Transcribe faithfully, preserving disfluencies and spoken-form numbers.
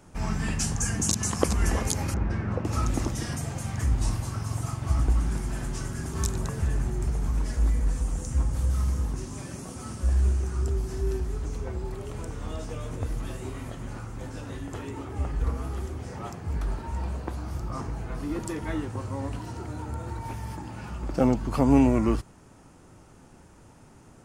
De calle, por favor. Están empujando uno de los